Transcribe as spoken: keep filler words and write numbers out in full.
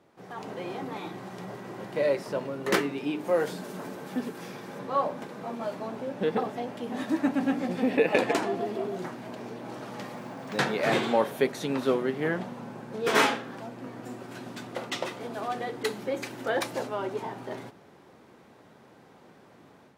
Somebody in there. Okay, someone ready to eat first. Oh, ông mời con trước. Oh, thank you. Then you add more fixings over here. Yeah. In order to fix, first of all, you have to